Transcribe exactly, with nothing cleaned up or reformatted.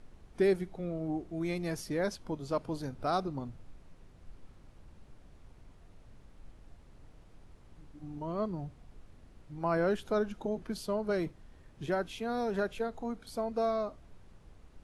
teve com o I N S S, pô, dos aposentados, mano. Mano, maior história de corrupção, velho. Já tinha, já tinha a corrupção da,